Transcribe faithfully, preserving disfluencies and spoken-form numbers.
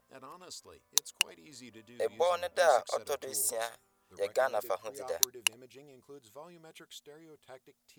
And honestly, it's quite easy to do using a basic set of tools. The recommended preoperative imaging includes volumetric stereotactic T